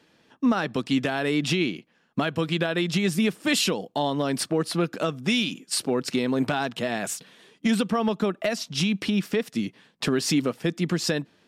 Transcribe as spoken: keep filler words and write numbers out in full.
my bookie dot a g. my bookie dot a g is the official online sportsbook of the Sports Gambling Podcast. Use the promo code S G P fifty to receive a fifty percent